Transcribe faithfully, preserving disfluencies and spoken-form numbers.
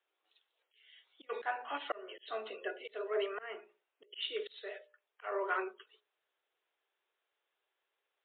You can offer me something that is already mine, the chief said arrogantly.